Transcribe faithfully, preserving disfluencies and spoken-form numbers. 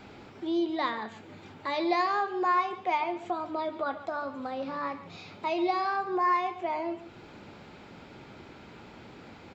We laugh. I love my parents from my bottom of my heart. I love my parents.